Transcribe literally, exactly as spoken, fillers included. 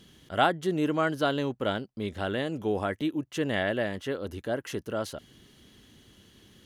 राज्य निर्माण जाले उपरांत मेघालयांत गुवाहाटी उच्च न्यायालयाचें अधिकारक्षेत्र आसा.